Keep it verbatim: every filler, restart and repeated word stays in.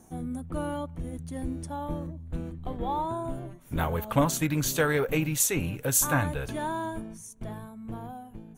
And the girl pigeon-toed a wall. Now with class-leading stereo A D C as standard.